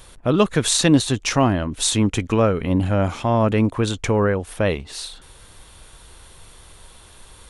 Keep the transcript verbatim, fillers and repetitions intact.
A look of sinister triumph seemed to glow in her hard inquisitorial face.